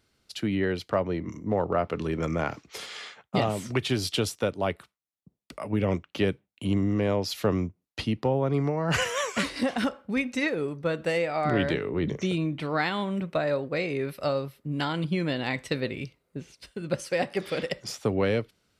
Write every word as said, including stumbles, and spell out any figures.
two years, probably more rapidly than that. Yes. Um, which is just that, like, we don't get emails from people anymore. We do, but they are we do, we do. being drowned by a wave of non-human activity, is the best way I could put it. It's the way of